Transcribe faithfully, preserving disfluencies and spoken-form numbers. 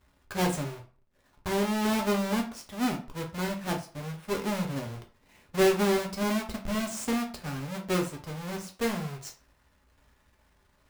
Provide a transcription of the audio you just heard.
Cousin, I am leaving next week with my husband for England, where we intend to pass some time visiting his friends.